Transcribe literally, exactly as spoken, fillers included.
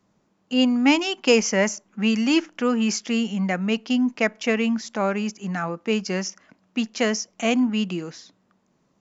In many cases we live through history in the making, capturing stories in our pages, pictures and videos.